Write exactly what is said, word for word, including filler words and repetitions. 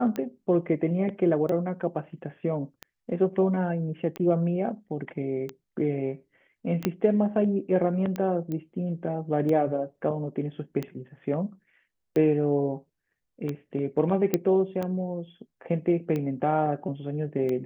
antes porque tenía que elaborar una capacitación. Eso fue una iniciativa mía porque eh, en sistemas hay herramientas distintas, variadas, cada uno tiene su especialización, pero este, por más de que todos seamos gente experimentada con sus años de, de